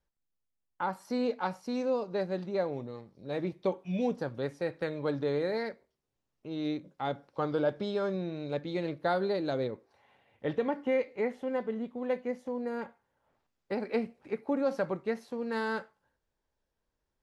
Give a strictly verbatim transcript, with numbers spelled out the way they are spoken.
Así ha sido desde el día uno. La he visto muchas veces, tengo el D V D y ah, cuando la pillo en, la pillo en el cable la veo. El tema es que es una película que es una... Es, es- es curiosa porque es una